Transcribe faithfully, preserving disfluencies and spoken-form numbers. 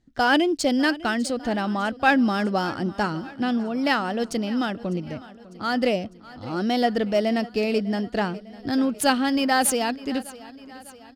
ಕಾರನ್ ಚೆನ್ನಾಗ್ ಕಾಣ್ಸೋ ಥರ ಮಾರ್ಪಾಡ್ ಮಾಡ್ವಾ ಅಂತ ನಾನ್ ಒಳ್ಳೆ ಆಲೋಚನೆನ್ ಮಾಡ್ಕೊಂಡಿದ್ದೆ, ಆದ್ರೆ ಆಮೇಲ್ ಅದ್ರ ಬೆಲೆನ ಕೇಳಿದ್ ನಂತ್ರ ನನ್ ಉತ್ಸಾಹ ನಿರಾಸೆಯಾಗ್ ತಿರುಗ್ತು.